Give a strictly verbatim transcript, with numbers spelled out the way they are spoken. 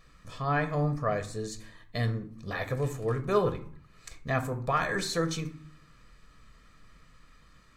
high home prices and lack of affordability. Now, for buyers searching